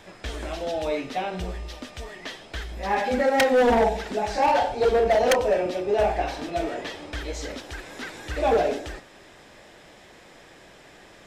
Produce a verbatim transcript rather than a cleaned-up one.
Estamos editando. Aquí tenemos la sala y el verdadero perro que cuida la casa. Míralo ahí. Ese. Míralo ahí.